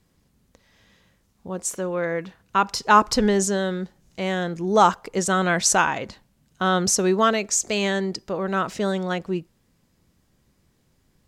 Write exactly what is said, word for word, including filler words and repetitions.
what's the word? Opt- optimism and luck is on our side. Um, so we want to expand, but we're not feeling like we